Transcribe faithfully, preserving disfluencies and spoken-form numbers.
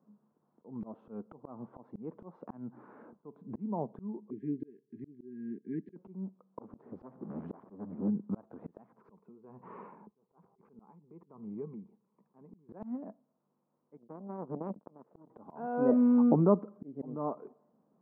omdat ze toch wel gefascineerd was. En tot driemaal toe viel de, viel de uitdrukking, of het gezegde, nee, gezegd, en gewoon werd er gezegd, ik zal het zo zeggen, dat echt, ik vind dat echt beter dan Yummy. En ik moet zeggen, ik ben wel geneigd om dat voor te gaan. Um, nee, omdat, omdat